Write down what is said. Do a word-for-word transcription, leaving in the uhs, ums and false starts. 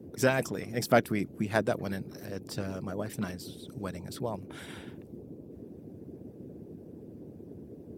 Exactly. In fact, we, we had that one in, at uh, my wife and I's wedding as well.